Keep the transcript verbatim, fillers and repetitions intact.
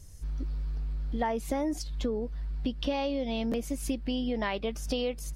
Licensed to Picayune, Mississippi, United States.